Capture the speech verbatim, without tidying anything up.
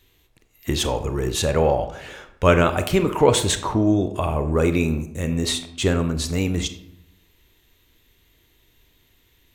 is all there is at all. But uh, I came across this cool uh, writing, and this gentleman's name is